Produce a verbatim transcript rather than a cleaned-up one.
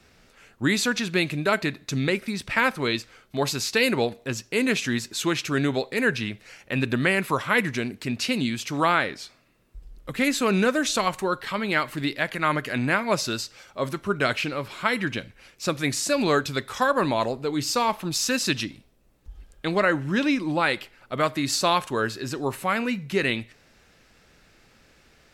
Research is being conducted to make these pathways more sustainable as industries switch to renewable energy and the demand for hydrogen continues to rise. Okay, so another software coming out for the economic analysis of the production of hydrogen, something similar to the carbon model that we saw from Syzygy. And what I really like about these softwares is that we're finally getting